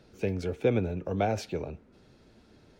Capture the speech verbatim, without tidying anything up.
Things are feminine or masculine.